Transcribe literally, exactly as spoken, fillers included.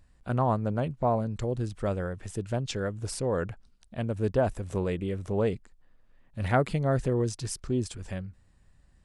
Anon the knight Balin told his brother of his adventure of the sword, and of the death of the Lady of the Lake, and how King Arthur was displeased with him.